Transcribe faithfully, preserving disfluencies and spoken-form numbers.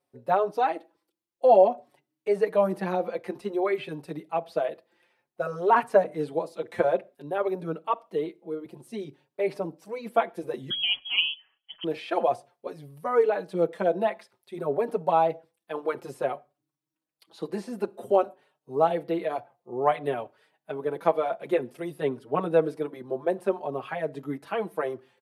the downside, or is it going to have a continuation to the upside? The latter is what's occurred, and now we're going to do an update where we can see, based on three factors that you are going to show us what is very likely to occur next, so you know when to buy and when to sell. So this is the quant live data right now, and we're going to cover, again, three things. One of them is going to be momentum on a higher degree time frame,